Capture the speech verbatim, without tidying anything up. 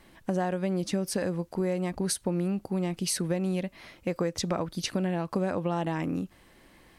a zároveň něčeho, co evokuje nějakou vzpomínku, nějaký suvenýr, jako je třeba autíčko na dálkové ovládání.